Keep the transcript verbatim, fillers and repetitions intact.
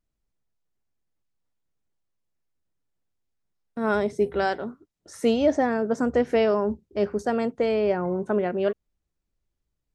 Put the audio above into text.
Ay, sí, claro. Sí, o sea, es bastante feo. Eh, justamente a un familiar mío